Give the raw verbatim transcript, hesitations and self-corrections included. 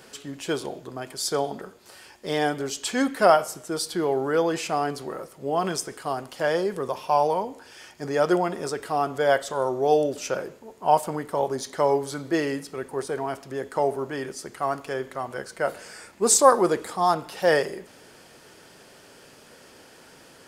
skew chisel to make a cylinder. And there's two cuts that this tool really shines with. One is the concave or the hollow, and the other one is a convex or a roll shape. Often we call these coves and beads, but of course they don't have to be a cove or bead. It's the concave, convex cut. Let's start with a concave.